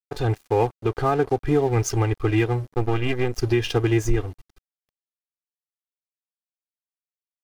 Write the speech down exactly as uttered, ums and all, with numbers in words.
Latein vor, lokale Gruppierungen zu manipulieren und Bolivien zu destabilisieren.